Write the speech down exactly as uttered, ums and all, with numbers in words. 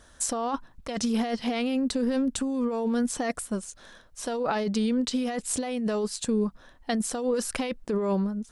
saw that he had hanging to him two Roman sexes, so I deemed he had slain those two, and so escaped the Romans.